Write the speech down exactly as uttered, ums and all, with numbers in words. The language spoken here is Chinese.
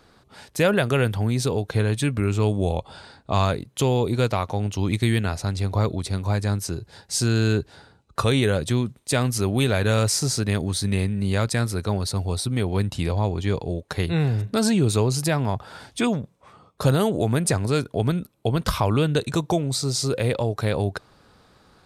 只要两个人同意是 OK 的，就比如说我啊、呃、做一个打工族，一个月拿三千块、五千块这样子是可以了，就这样子，未来的四十年、五十年，你要这样子跟我生活是没有问题的话，我觉得 OK。嗯，但是有时候是这样哦，就可能我们讲这，我们我们讨论的一个共识是，哎 ，OK OK。